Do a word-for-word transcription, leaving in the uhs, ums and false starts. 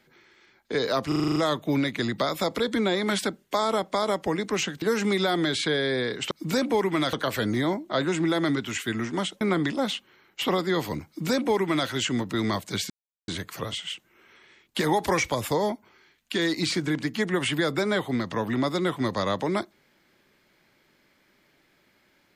ε, απλά ακούνε κλπ. Θα πρέπει να είμαστε πάρα πάρα πολύ προσεκτικοί. Αλλιώς μιλάμε σε... Στο... Δεν μπορούμε να στο καφενείο, αλλιώς μιλάμε με τους φίλους μας, να μιλάς στο ραδιόφωνο. Δεν μπορούμε να χρησιμοποιούμε αυτές τις εκφράσεις. Και εγώ προσπαθώ και η συντριπτική πλειοψηφία δεν έχουμε πρόβλημα, δεν έχουμε παράπονα.